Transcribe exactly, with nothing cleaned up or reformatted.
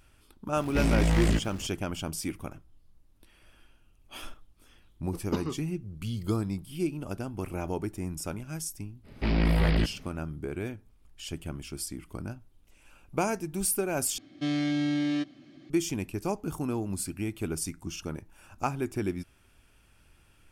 معمولا مجبور میشم شکمشم سیر کنم. متوجه بیگانگی این آدم با روابط انسانی هستین؟ رگش کنم بره، شکمش رو سیر کنم. بعد دوست داره از ش... بشینه کتاب بخونه و موسیقی کلاسیک گوش کنه. اهل تلویزیون